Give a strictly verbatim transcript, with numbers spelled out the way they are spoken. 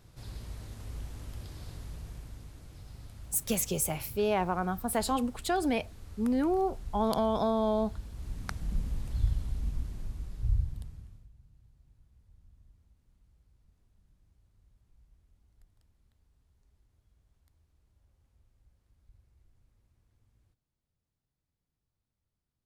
Qu'est-ce que ça fait avoir un enfant? Ça change beaucoup de choses, mais nous, on... on, on...